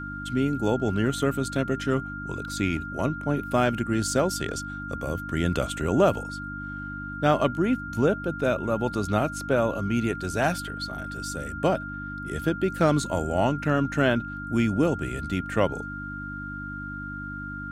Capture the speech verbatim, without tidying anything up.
mean global near-surface temperature will exceed one point five degrees Celsius above pre-industrial levels. Now, a brief blip at that level does not spell immediate disaster, scientists say, but if it becomes a long-term trend, we will be in deep trouble.